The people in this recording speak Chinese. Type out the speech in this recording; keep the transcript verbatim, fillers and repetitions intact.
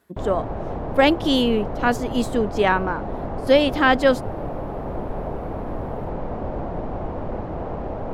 做 Frankie 他是艺术家嘛，所以他就是